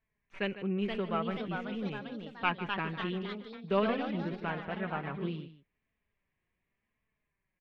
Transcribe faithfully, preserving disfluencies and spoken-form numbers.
سن انیس سو باون عیسوی میں پاکستان ٹیم دورہ ہندوستان پر روانہ ہوئی۔